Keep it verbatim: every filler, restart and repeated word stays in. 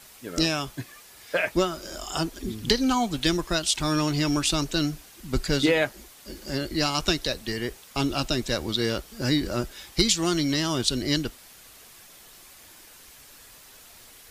You know. Yeah. Well, I, didn't all the Democrats turn on him or something? Because yeah, uh, yeah, I think that did it. I, I think that was it. He uh, he's running now as an independent.